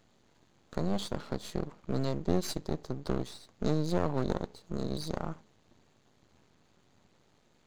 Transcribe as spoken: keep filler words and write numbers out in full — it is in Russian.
Конечно хочу. Меня бесит этот дождь. Нельзя гулять. Нельзя.